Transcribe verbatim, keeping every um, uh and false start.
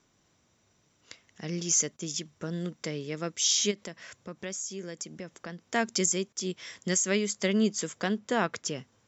Алиса, ты ебанутая, я вообще-то попросила тебя ВКонтакте зайти на свою страницу ВКонтакте.